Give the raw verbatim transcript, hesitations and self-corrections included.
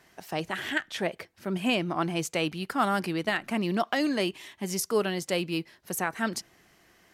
Faith, a hat-trick from him on his debut. You can't argue with that, can you? Not only has he scored on his debut for Southampton,